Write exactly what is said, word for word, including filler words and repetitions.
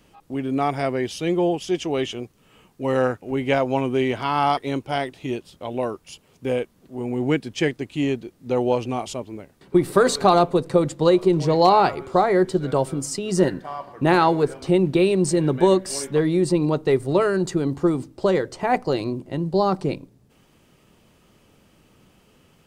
We did not have a single situation where we got one of the high impact hits alerts that when we went to check the kid, there was not something there. We first caught up with Coach Blake in July, prior to the Dolphins season. Now, with ten games in the books, they're using what they've learned to improve player tackling and blocking.